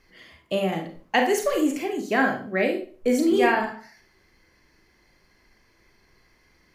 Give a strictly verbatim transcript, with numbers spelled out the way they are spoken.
And at this point, he's kind of young, right? Isn't he? Yeah.